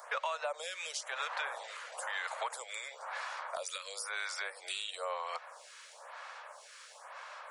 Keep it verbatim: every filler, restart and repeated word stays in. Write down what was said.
یه آدمه مشکلات داریم توی خودمون از لحاظ ذهنی یا